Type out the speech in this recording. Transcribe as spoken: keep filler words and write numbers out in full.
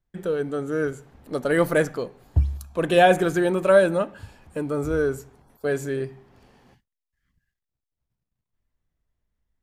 Entonces, lo traigo fresco. Porque ya ves que lo estoy viendo otra vez, ¿no? Entonces, pues sí.